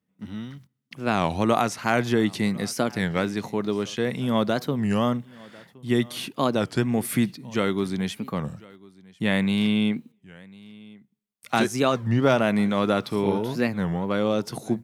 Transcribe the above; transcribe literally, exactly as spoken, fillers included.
و حالا از هر جایی که این استارت این قضیه خورده باشه این عادت رو میان یک عادت مفید جایگزینش میکنن، یعنی از یاد میبرن این عادت رو تو ذهن ما و عادت خوب